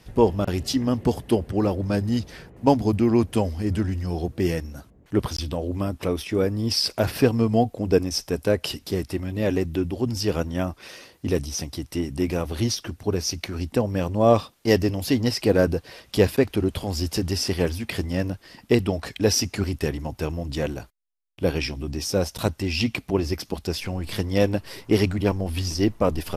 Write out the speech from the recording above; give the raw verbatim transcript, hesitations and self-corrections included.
Port maritime important pour la Roumanie, membre de l'OTAN et de l'Union européenne. Le président roumain Klaus Iohannis a fermement condamné cette attaque qui a été menée à l'aide de drones iraniens. Il a dit s'inquiéter des graves risques pour la sécurité en mer Noire et a dénoncé une escalade qui affecte le transit des céréales ukrainiennes et donc la sécurité alimentaire mondiale. La région d'Odessa, stratégique pour les exportations ukrainiennes, est régulièrement visée par des frappes